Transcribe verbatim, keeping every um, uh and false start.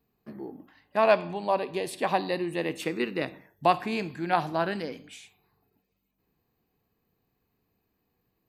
Bu, ya Rabbi bunları eski halleri üzere çevir de bakayım günahları neymiş.